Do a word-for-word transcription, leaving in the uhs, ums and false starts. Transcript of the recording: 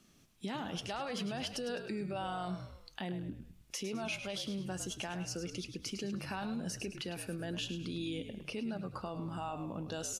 Ja, ich glaube, ich möchte über ein Thema sprechen, was ich gar nicht so richtig betiteln kann. Es gibt ja für Menschen, die Kinder bekommen haben und das